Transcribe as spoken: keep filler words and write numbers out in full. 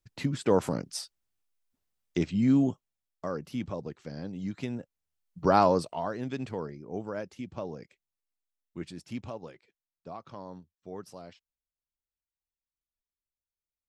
two storefronts. If you are a TeePublic fan, you can browse our inventory over at TeePublic, which is teepublic.com forward slash